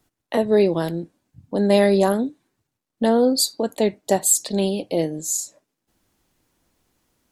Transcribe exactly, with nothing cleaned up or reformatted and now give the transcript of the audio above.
Everyone, when they are young, knows what their destiny is.